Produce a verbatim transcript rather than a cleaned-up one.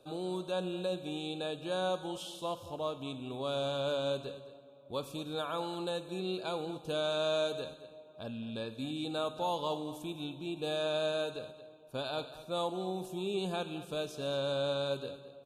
وثمود الذين جابوا الصخر بالواد وفرعون ذي الأوتاد الذين طغوا في البلاد فأكثروا فيها الفساد